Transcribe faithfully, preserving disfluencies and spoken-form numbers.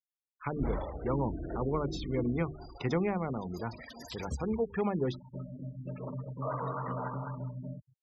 한글, 영어 아무거나 치시면은요 계정이 하나 나옵니다. 제가 선곡표만 열시